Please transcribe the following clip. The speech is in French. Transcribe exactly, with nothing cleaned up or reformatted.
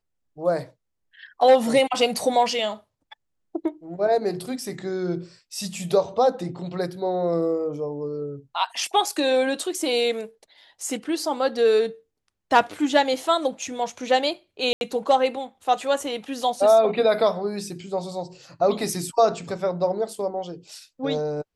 Ouais. En vrai, moi j'aime trop manger, hein. Ouais, mais le truc, c'est que si tu dors pas, t'es complètement euh, genre. euh, Ah, je pense que le truc c'est c'est plus en mode euh, t'as plus jamais faim donc tu manges plus jamais et ton corps est bon. Enfin tu vois c'est plus dans ce sens. Ah, ok, d'accord. Oui, oui, c'est plus dans ce sens. Ah, ok, Oui, c'est soit tu préfères dormir, soit manger. oui. Euh,